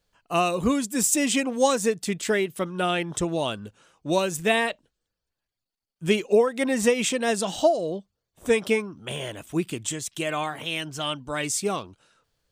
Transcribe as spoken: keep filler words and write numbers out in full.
Uh, whose decision was it to trade from nine to one? Was that the organization as a whole thinking, man, if we could just get our hands on Bryce Young?